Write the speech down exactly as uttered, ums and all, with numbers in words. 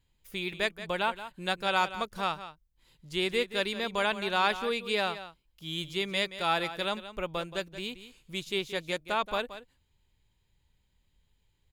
feedback बड़ा नकारात्मक हा, जेह्दे करी में बड़ा निराश होई गेआ की जे में कार्यक्रम प्रबंधक दी विशेषज्ञता पर